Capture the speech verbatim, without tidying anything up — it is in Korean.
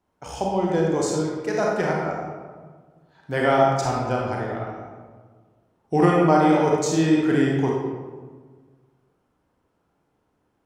허물된 것을 깨닫게 하라. 내가 잠잠하리라. 옳은 말이 어찌 그리 곧